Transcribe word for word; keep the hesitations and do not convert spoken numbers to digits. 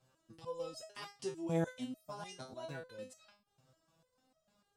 polos, activewear, and fine leather goods.